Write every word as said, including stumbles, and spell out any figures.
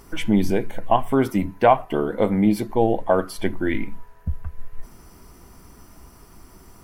Church Music offers the Doctor of Musical Arts degree.